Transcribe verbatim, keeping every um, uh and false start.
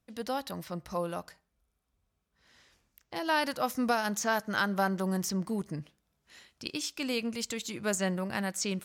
Die Bedeutung von Pollock. Er leidet offenbar an zarten Anwandlungen zum Guten, die ich gelegentlich durch die Übersendung einer zehn